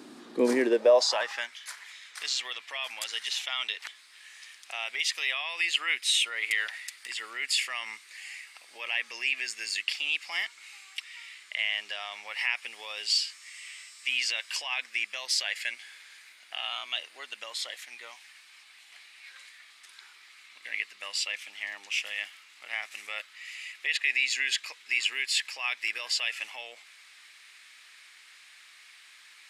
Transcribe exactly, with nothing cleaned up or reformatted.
Go over here to the bell siphon. This is where the problem was. I just found it. Uh, basically all these roots right here, these are roots from what I believe is the zucchini plant. And um, what happened was these uh, clogged the bell siphon. Um, I, where'd the bell siphon go? We're going to get the bell siphon here and we'll show you what happened. But basically these roots, these roots clogged the bell siphon hole.